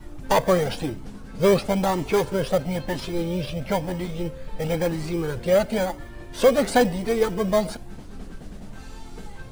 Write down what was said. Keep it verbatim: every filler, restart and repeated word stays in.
apo jo shti. Dhe u shpëndam qoftë me shtatë mijë e pesëqind e një, qoftë me ligjin e legalizimit e tjera tjera. Sot e kësaj dite ja përbalë